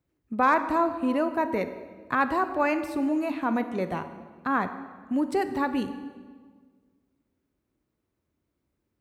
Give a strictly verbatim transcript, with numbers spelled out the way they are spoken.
ᱵᱟᱨ ᱫᱷᱟᱣ ᱦᱤᱨᱟᱹᱣ ᱠᱟᱛᱮᱫ ᱟᱫᱷᱟ ᱯᱚᱭᱮᱱᱴ ᱥᱩᱢᱩᱝ ᱮ ᱦᱟᱢᱮᱴ ᱞᱮᱫᱟ ᱟᱨ ᱢᱩᱪᱟᱹᱫ ᱫᱷᱟᱹᱵᱤᱡ